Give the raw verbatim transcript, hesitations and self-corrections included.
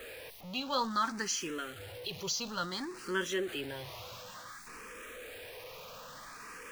Viu al nord de Xile i, possiblement, l'Argentina.